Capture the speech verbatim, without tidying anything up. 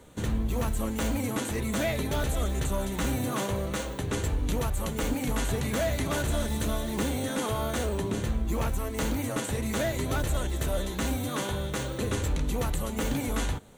You are turning me on, say the way you are turning, turning me on. You are turning me on, say the way you are turning, turning me on. You are turning me on, say the way you are turning, turning me on. You are turning me on.